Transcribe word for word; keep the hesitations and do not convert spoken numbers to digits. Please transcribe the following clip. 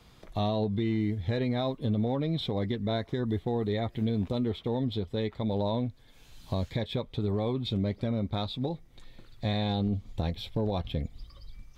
I'll be heading out in the morning, so I get back here before the afternoon thunderstorms, if they come along, uh, catch up to the roads and make them impassable. And thanks for watching.